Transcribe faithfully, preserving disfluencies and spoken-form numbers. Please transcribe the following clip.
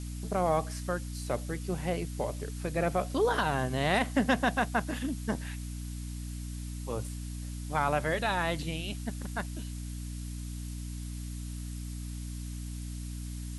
Pra Oxford só porque o Harry Potter foi gravado lá, né? Pô, fala a verdade, hein?